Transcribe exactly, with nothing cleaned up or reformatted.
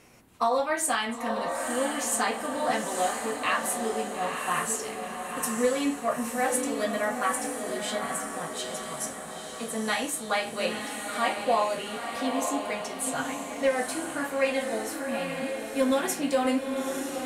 All of our signs come in a cool, recyclable envelope with absolutely no plastic. It's really important for us to limit our plastic pollution as much as possible. It's a nice, lightweight, high-quality P V C printed sign. There are two perforated holes for hanging. You'll notice we don't include